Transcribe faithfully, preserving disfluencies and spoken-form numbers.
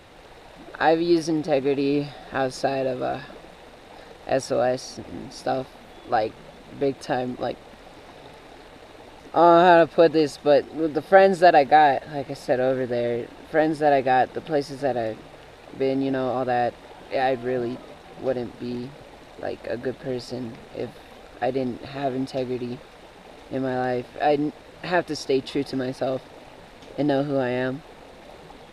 I've used Integrity outside of uh, S O S and stuff, like big time, like I don't know how to put this, but with the friends that I got, like I said over there, friends that I got, the places that I've been, you know, all that, I really wouldn't be like a good person if I didn't have integrity in my life. I have to stay true to myself and know who I am.